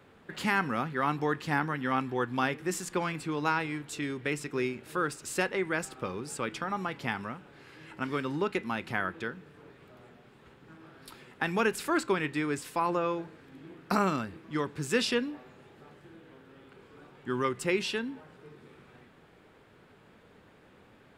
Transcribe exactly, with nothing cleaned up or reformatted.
Your camera, your onboard camera and your onboard mic, this is going to allow you to basically first set a rest pose. So I turn on my camera, and I'm going to look at my character. And what it's first going to do is follow uh, your position, your rotation,